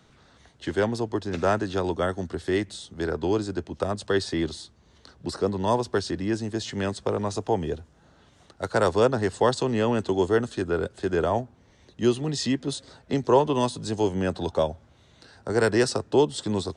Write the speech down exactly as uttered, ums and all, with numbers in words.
Tivemos a oportunidade de dialogar com prefeitos, vereadores e deputados parceiros, buscando novas parcerias e investimentos para a nossa Palmeira. A caravana reforça a união entre o governo federal e os municípios em prol do nosso desenvolvimento local. Agradeço a todos que nos acompanham.